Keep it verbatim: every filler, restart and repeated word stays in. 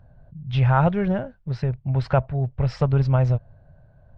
de hardware, né? Você buscar por processadores mais